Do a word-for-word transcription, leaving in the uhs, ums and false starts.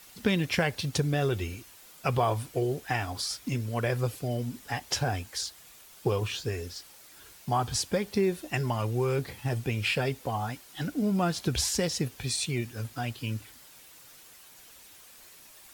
been attracted to melody above all else in whatever form that takes, Welsh says. My perspective and my work have been shaped by an almost obsessive pursuit of making